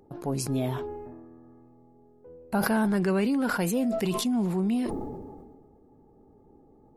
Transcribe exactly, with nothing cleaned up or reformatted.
поздняя. Пока она говорила, хозяин прикинул в уме,